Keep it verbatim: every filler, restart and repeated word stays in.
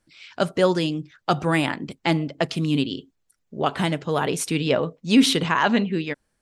of building a brand and a community, what kind of Pilates studio you should have and who you're